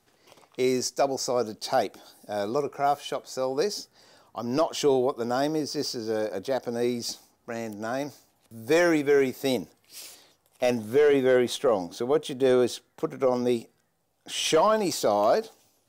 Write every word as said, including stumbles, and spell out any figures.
is double-sided tape. Uh, a lot of craft shops sell this. I'm not sure what the name is. This is a, a Japanese brand name. Very, very thin and very, very strong. So what you do is put it on the shiny side